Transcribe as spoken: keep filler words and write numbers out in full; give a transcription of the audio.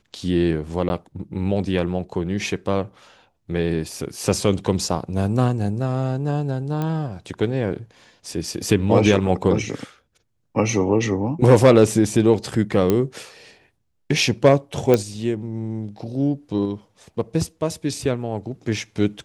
qui est voilà mondialement connu. Je sais pas, mais ça, ça sonne comme ça. Na na na na na na na. Tu connais? euh, C'est c'est- c'est Ouais, je, mondialement ouais, connu. je, ouais, je vois, je vois. Ouais, voilà, c'est c'est leur truc à eux. Et je sais pas, troisième groupe, euh, bah, pas pas spécialement un groupe, mais je peux te